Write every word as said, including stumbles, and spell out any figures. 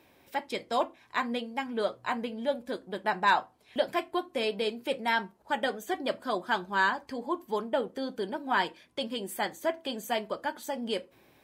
phát triển tốt, an ninh năng lượng, an ninh lương thực được đảm bảo. Lượng khách quốc tế đến Việt Nam, hoạt động xuất nhập khẩu hàng hóa, thu hút vốn đầu tư từ nước ngoài, tình hình sản xuất kinh doanh của các doanh nghiệp